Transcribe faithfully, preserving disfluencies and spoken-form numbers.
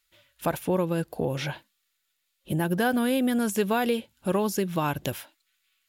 фарфоровая кожа. Иногда Ноэми называли розой вардов.